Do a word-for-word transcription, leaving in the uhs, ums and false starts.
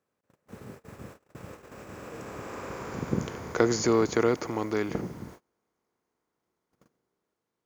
как сделать red модель